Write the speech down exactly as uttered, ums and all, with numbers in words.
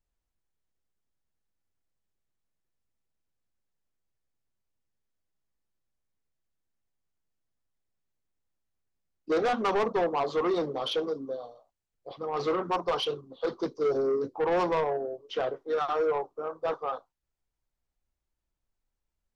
لان احنا برضه معذورين عشان ال... احنا معذورين برضه عشان حته آه، الكورونا ومش عارف ايه، ايوه والكلام ده.